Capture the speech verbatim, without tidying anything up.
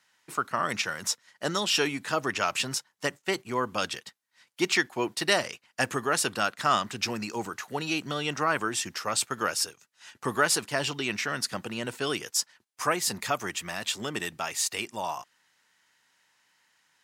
for car insurance, and they'll show you coverage options that fit your budget. Get your quote today at Progressive dot com to join the over twenty-eight million drivers who trust Progressive. Progressive Casualty Insurance Company and Affiliates. Price and coverage match limited by state law.